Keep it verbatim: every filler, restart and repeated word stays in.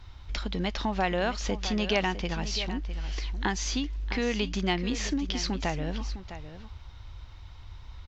de mettre en valeur cette inégale intégration, ainsi que les dynamismes qui sont à l'œuvre